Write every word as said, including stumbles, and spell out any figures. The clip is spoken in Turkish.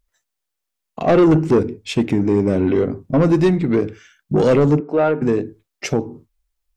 Aralıklı şekilde ilerliyor. Ama dediğim gibi bu aralıklar bile çok